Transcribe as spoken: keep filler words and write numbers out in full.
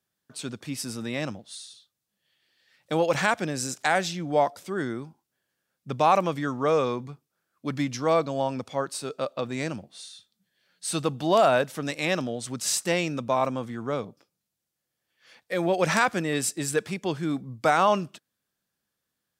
or the pieces of the animals. And what would happen is, is as you walk through, the bottom of your robe would be drug along the parts of, of the animals. So the blood from the animals would stain the bottom of your robe. And what would happen is, is that people who bound